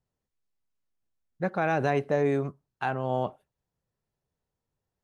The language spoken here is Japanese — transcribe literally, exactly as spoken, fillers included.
だから大体、あの、